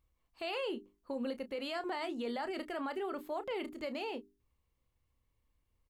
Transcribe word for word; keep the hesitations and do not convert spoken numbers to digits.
Hey, உங்களுக்கு தெரியாம எல்லாரும் இருக்கிற மாதிரி ஒரு போட்டோ எடுத்துட்டேனே.